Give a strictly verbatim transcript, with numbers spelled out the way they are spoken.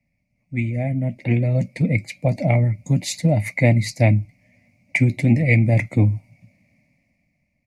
We are not allowed to export our goods to Afghanistan due to the embargo.